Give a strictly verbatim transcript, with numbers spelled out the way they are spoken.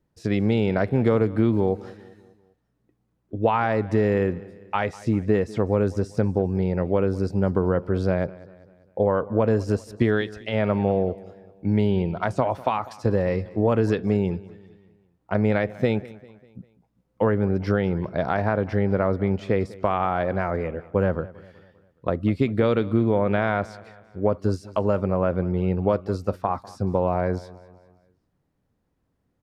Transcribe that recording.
mean? I can go to Google, why did I see this, or what does this symbol mean, or what does this number represent, or what does the spirit animal mean? I saw a fox today, what does it mean? I mean, I think, or even the dream, I, I had a dream that I was being chased by an alligator, whatever. Like, you could go to Google and ask, what does eleven eleven mean? What does the fox symbolize?